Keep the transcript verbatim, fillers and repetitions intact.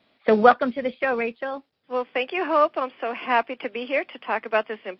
So welcome to the show, Rachel. Well, thank you, Hope. I'm so happy to be here to talk about this